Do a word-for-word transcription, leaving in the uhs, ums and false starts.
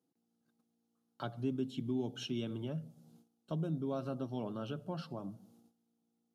A gdyby ci było przyjemnie, to bym była zadowolona, że poszłam.